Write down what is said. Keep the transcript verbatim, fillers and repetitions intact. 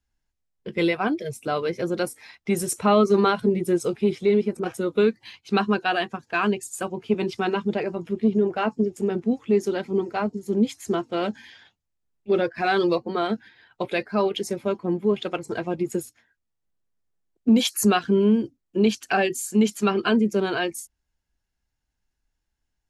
relevant ist, glaube ich. Also, dass dieses Pause machen, dieses, okay, ich lehne mich jetzt mal zurück, ich mache mal gerade einfach gar nichts. Es ist auch okay, wenn ich mal Nachmittag einfach wirklich nur im Garten sitze und mein Buch lese oder einfach nur im Garten sitze und nichts mache oder keine Ahnung, wo auch immer, auf der Couch, ist ja vollkommen wurscht, aber dass man einfach dieses Nichts machen nicht als nichts machen ansieht, sondern als